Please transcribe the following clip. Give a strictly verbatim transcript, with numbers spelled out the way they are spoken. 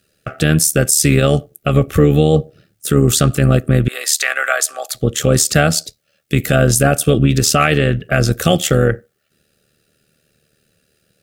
acceptance, that seal of approval through something like maybe a standardized multiple choice test, because that's what we decided as a culture